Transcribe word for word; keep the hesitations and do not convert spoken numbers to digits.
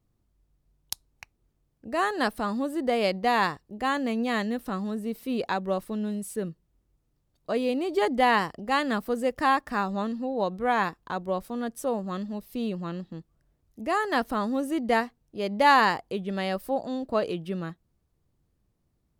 Ghana fahodzi da yɛ da a Ghana nyaa ne fahodzi fii aborɔfo no nsam. Ɔyɛ anigye da a Ghanafo dze kaakaa hɔn ho wɔ bere a aborɔfo no tew hɔn ho fii hɔn ho. Ghana fahodzi da yɛ da a adwumayɛfo nkɔ adwuma.